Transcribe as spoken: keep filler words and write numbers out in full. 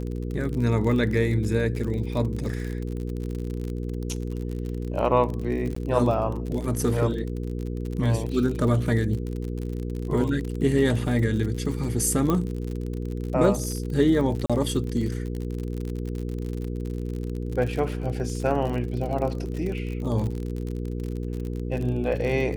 يا ابني انا بقول لك جاي مذاكر ومحضر. يا ربي يلا يا عم. واحد صفر يلا. ليه؟ ماشي، قول ماشي. انت بقى الحاجة دي. بقول قول. لك ايه هي الحاجة اللي بتشوفها في السماء اه بس هي ما بتعرفش تطير؟ بشوفها في السما ومش بتعرف تطير. اه ال ايه